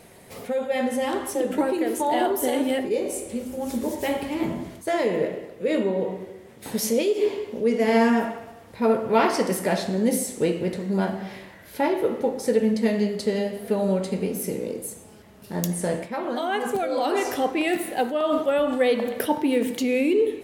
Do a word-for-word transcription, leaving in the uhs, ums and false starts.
Program is out, so the booking forms, there, yep. Yes, people want to book, they can. So we will proceed with our poet-writer discussion, and this week we're talking about favourite books that have been turned into film or T V series. And so Carolyn, I brought along a copy of a well well read copy of Dune.